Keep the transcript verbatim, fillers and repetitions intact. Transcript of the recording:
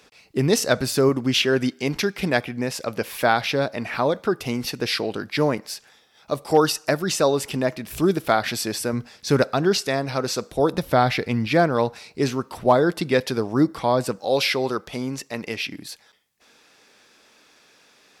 In this episode, we share the interconnectedness of the fascia and how it pertains to the shoulder joints. Of course, every cell is connected through the fascia system, so to understand how to support the fascia in general is required to get to the root cause of all shoulder pains and issues.